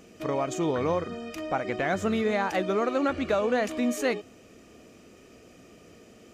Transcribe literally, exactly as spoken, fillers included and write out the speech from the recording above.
probar su dolor. Para que te hagas una idea, el dolor de una picadura de este insecto